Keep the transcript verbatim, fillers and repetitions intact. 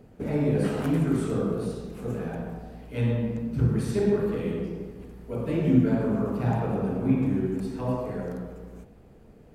pay us either service for that, and to reciprocate what they do better per capita than we do is healthcare.